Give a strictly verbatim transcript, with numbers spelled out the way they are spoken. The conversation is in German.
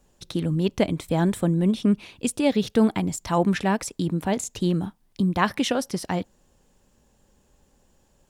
Kilometer entfernt von München ist die Errichtung eines Taubenschlags ebenfalls Thema. Im Dachgeschoss des alten